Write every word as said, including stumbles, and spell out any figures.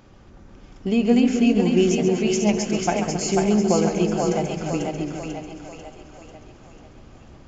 Legally free movies and free snacks to fight consuming quality content free.